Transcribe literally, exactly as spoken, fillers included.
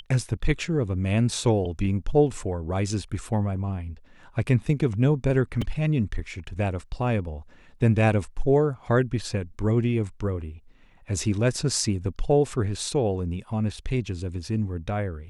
As the picture of a man's soul being pulled for rises before my mind, I can think of no better companion picture to that of Pliable than that of poor, hard-beset Brodie of Brodie, as he lets us see the pull for his soul in the honest pages of his inward diary.